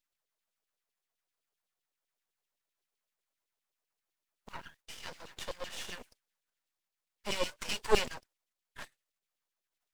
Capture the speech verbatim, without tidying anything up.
真的是太太贵了。